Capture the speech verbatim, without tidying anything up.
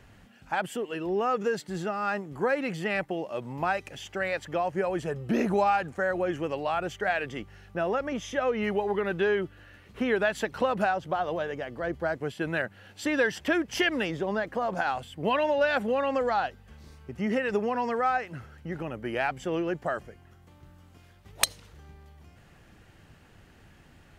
I absolutely love this design. Great example of Mike Strantz golf. He always had big, wide fairways with a lot of strategy. Now let me show you what we're gonna do here. That's a clubhouse. By the way, they got great breakfast in there. See, there's two chimneys on that clubhouse. One on the left, one on the right. If you hit it the one on the right, you're gonna be absolutely perfect.